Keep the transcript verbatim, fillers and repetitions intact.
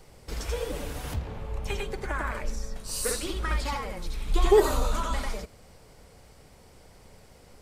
Take the prize. Repeat my challenge. Get